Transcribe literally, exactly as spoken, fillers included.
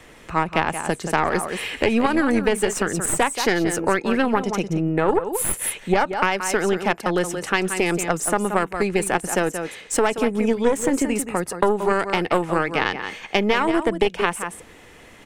podcasts, podcasts such as ours, ours that you want to revisit certain sections or even want to take notes. Yep, yep I've, I've certainly kept a list of timestamps of some of our previous episodes so I can re-listen to these parts over and over again. And now with the Big Cast